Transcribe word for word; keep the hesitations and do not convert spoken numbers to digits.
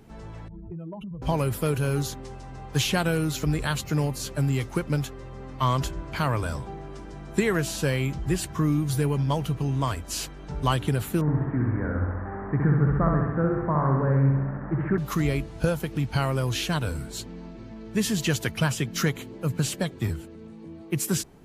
In a lot of Apollo photos, the shadows from the astronauts and the equipment aren't parallel. Theorists say this proves there were multiple lights, like in a film studio, because the sun is so far away, it should create perfectly parallel shadows. This is just a classic trick of perspective. It's the